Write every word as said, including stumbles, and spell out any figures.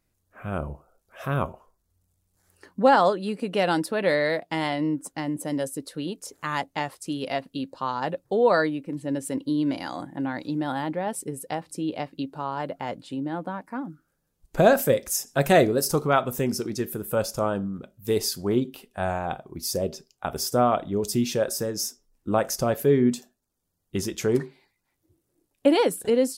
How? How? Well, you could get on Twitter and and send us a tweet at F T F E pod, or you can send us an email. And our email address is F T F E pod at gmail dot com. Perfect. Okay, well, let's talk about the things that we did for the first time this week. Uh, we said at the start, your T-shirt says, likes Thai food. Is it true? It is. It is